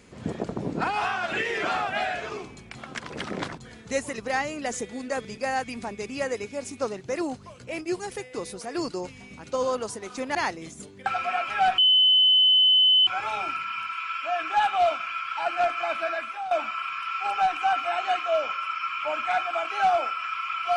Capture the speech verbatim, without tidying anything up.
Desde el Braen, la segunda Brigada de Infantería del Ejército del Perú envió un afectuoso saludo a todos los seleccionados. Enviamos a nuestra selección un mensaje de aliento por cada partido.